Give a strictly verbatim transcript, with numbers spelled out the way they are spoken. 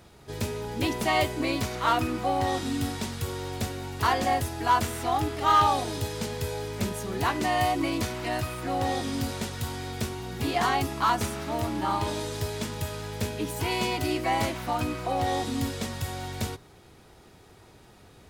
Nichts hält mich am Boden, alles blass und grau. Bin so lange nicht geflogen, wie ein Astronaut. Ich seh die Welt von oben,